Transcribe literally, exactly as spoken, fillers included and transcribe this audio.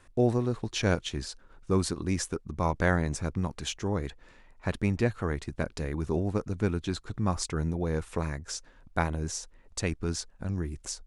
All the little churches, those at least that the barbarians had not destroyed, had been decorated that day with all that the villagers could muster in the way of flags, banners, tapers, and wreaths.